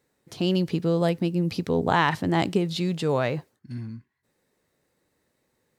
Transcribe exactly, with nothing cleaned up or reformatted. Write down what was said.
entertaining people, like making people laugh, and that gives you joy. Mm-hmm.